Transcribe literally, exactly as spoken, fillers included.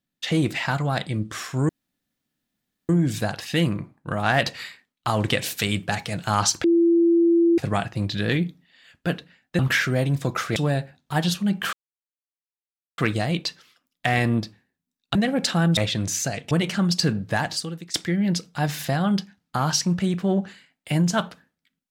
achieve? How do I improve that thing, right? I would get feedback and ask the right thing to do. But then I'm creating for creation where I just want to create, and, and there are times for creation's sake. When it comes to that sort of experience, I've found asking people ends up